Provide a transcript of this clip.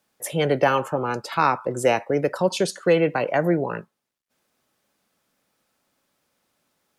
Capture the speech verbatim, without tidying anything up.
It's handed down from on top, exactly. The culture is created by everyone.